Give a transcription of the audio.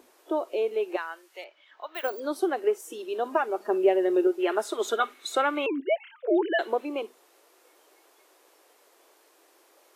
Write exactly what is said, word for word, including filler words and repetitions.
elegante, ovvero non sono aggressivi, non vanno a cambiare la melodia, ma sono sol- solamente un movimento